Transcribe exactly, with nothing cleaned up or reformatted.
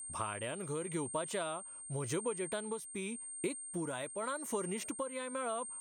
भाड्यान घर घेवपाच्या म्हज्या बजेटांत बसपी एक पुरायपणान फर्निश्ड पर्याय मेळप